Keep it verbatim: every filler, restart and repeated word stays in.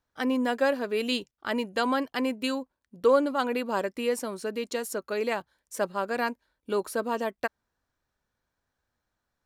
आनी नगर हवेली आनी दमन आनी दीव दोन वांगडी भारतीय संसदेच्या सकयल्या सभाघरांत लोकसभा धाडटा.